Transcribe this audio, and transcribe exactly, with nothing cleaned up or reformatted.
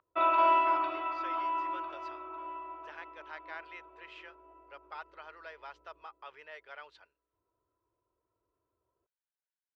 काल्पनिक शैली जीवन्त छ, जहाँ कथाकारले दृश्य र पात्रहरूलाई वास्तवमा अभिनय गराउँछन्।